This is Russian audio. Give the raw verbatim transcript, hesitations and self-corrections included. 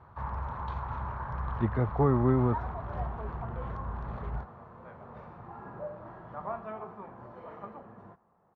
И какой вывод?